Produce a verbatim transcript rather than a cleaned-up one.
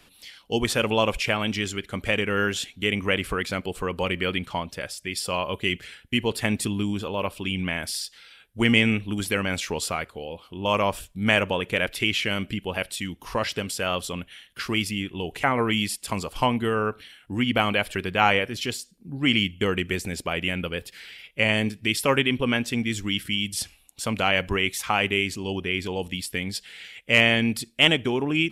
always had a lot of challenges with competitors getting ready, for example, for a bodybuilding contest. They saw, okay, people tend to lose a lot of lean mass. Women lose their menstrual cycle, a lot of metabolic adaptation. People have to crush themselves on crazy low calories, tons of hunger, rebound after the diet. It's just really dirty business by the end of it. And they started implementing these refeeds, some diet breaks, high days, low days, all of these things. And anecdotally,